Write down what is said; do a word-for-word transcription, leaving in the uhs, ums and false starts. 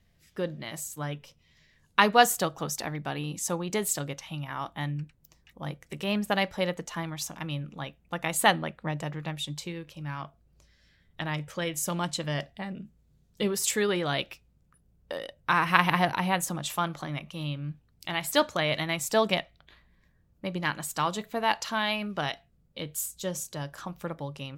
goodness. Like, I was still close to everybody, so we did still get to hang out. And like the games that I played at the time, or so, I mean, like like I said, like Red Dead Redemption two came out, and I played so much of it, and it was truly like I, I, I had so much fun playing that game, and I still play it, and I still get maybe not nostalgic for that time, but it's just a comfortable game